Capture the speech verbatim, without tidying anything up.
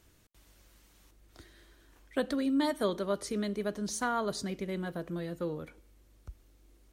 Rydw i'n meddwl dy fod ti'n mynd i fod yn sâl os wnei di ddim yfed mwy o ddŵr.